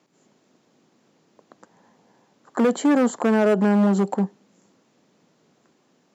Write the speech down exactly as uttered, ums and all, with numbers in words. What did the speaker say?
включи русскую народную музыку